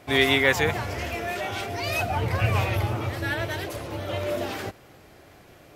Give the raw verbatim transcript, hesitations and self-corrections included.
देखिए कैसे